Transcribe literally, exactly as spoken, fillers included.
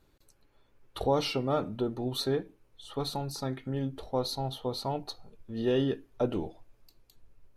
trois chemin de Brousset, soixante-cinq mille trois cent soixante Vieille-Adour